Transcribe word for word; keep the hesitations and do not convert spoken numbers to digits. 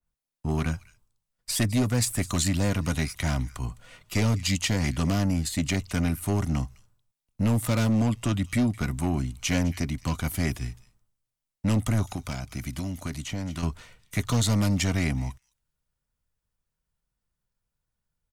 Ora, se Dio veste così l'erba del campo, che oggi c'è e domani si getta nel forno, non farà molto di più per voi, gente di poca fede? Non preoccupatevi dunque dicendo che cosa mangeremo,